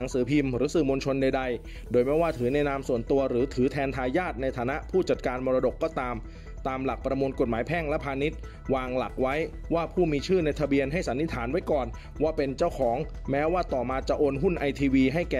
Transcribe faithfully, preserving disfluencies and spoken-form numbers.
หนังสือพิมพ์หรือสื่อมวลชนใดๆโดยไม่ว่าถือในนามส่วนตัวหรือถือแทนทายาทในฐานะผู้จัดการมรดกก็ตามตามหลักประมวลกฎหมายแพ่งและพาณิชย์วางหลักไว้ว่าผู้มีชื่อในทะเบียนให้สันนิษฐานไว้ก่อนว่าเป็นเจ้าของแม้ว่าต่อมาจะโอนหุ้นไอทีวีให้แก่